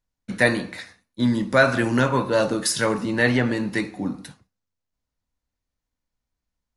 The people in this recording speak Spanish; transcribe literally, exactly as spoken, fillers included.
británica, y mi padre un abogado extraordinariamente culto.